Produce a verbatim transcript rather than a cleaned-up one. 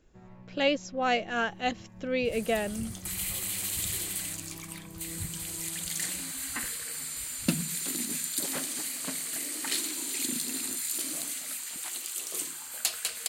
Place Y at F three again.